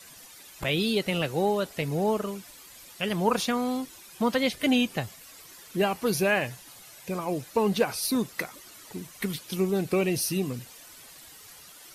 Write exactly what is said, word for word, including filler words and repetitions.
Bahia tem lagoa, tem morro. Olha, morros são montanhas pequenitas. Já, pois é. Tem lá o Pão de Açúcar, com aquele instrumentor em cima.